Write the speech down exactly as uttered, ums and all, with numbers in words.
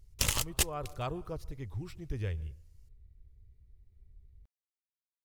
আমি তো আর কারোর কাছ থেকে ঘুষ নিতে যাইনি।